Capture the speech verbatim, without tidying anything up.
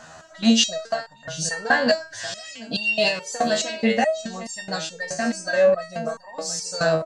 личных, так и профессиональных. И в самом начале передачи мы всем нашим гостям задаем один вопрос.